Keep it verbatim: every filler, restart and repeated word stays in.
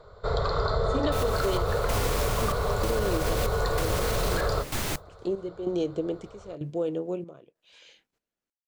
Independientemente que sea el bueno o el malo.